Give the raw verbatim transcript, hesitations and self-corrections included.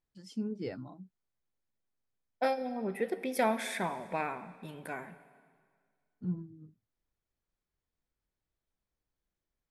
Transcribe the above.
是清洁吗？嗯，我觉得比较少吧，应该。嗯，